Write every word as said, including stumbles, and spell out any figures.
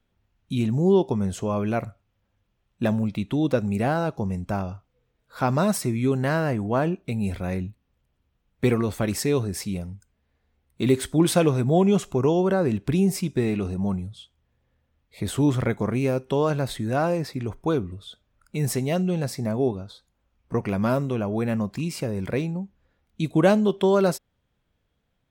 Y el mudo comenzó a hablar. La multitud admirada comentaba: jamás se vio nada igual en Israel. Pero los fariseos decían: Él expulsa a los demonios por obra del príncipe de los demonios. Jesús recorría todas las ciudades y los pueblos, enseñando en las sinagogas, proclamando la buena noticia del reino y curando todas las